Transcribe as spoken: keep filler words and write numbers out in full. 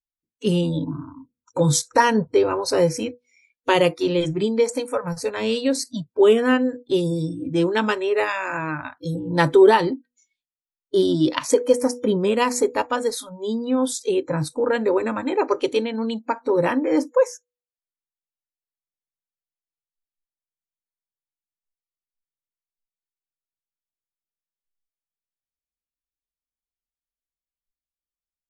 eh, constante, vamos a decir, para que les brinde esta información a ellos y puedan eh, de una manera eh, natural y hacer que estas primeras etapas de sus niños eh, transcurran de buena manera, porque tienen un impacto grande después.